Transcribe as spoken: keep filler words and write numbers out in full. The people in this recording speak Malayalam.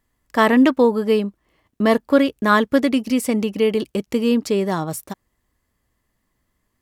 കറന്റ് പോകുകയും മെർക്കുറി നാൽപ്പത് ഡിഗ്രി സെന്റിഗ്രേഡിൽ എത്തുകയും ചെയ്ത അവസ്ഥ.